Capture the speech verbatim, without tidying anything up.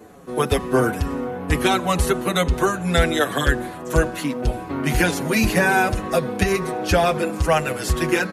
with a burden. That God wants to put a burden on your heart for people, because we have a big job in front of us to get